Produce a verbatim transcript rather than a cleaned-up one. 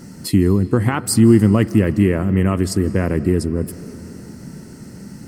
to you, and perhaps you even like the idea. I mean, obviously a bad idea is a red